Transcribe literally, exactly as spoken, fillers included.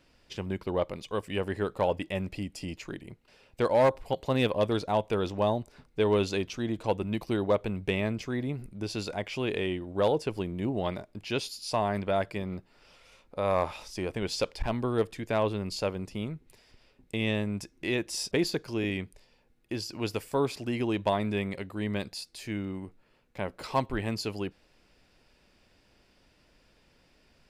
of nuclear weapons, or if you ever hear it called the N P T treaty. There are plenty of others out there as well. There was a treaty called the Nuclear Weapon Ban Treaty. This is actually a relatively new one, just signed back in, uh, let's see, I think it was September of two thousand seventeen. And it basically is was the first legally binding agreement to kind of comprehensively